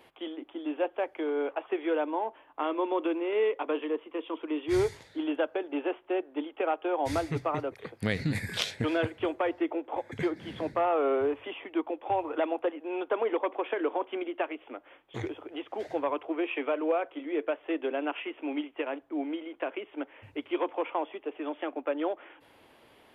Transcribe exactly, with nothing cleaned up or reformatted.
qu'il qu'il les attaque euh, assez violemment. À un moment donné, ah bah, j'ai la citation sous les yeux, il les appelle des esthètes, des littérateurs en mal de paradoxe. Oui. Qui n'ont pas été compre- qui sont pas euh, fichus de comprendre la mentalité. Notamment, il reprochait le antimilitarisme. Ce, ce discours qu'on va retrouver chez Valois, qui lui est passé de l'anarchisme au, militari- au militarisme et qui reprochera ensuite à ses anciens compagnons